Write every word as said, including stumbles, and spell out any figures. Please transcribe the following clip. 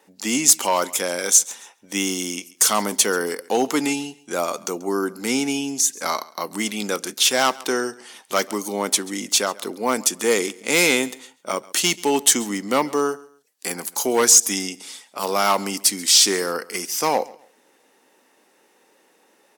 these podcasts, the commentary opening, the, the word meanings, uh, a reading of the chapter, like we're going to read chapter one today, and uh, people to remember, and of course, the allow me to share a thought.